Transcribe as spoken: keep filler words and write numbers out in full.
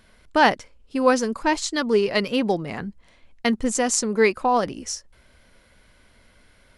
But he was unquestionably an able man, and possessed some great qualities.